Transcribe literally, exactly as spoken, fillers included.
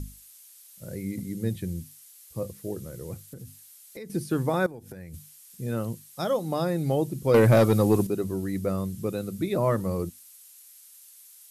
Uh, you, you mentioned Fortnite or what? It's a survival thing. You know, I don't mind multiplayer having a little bit of a rebound, but in the B R mode,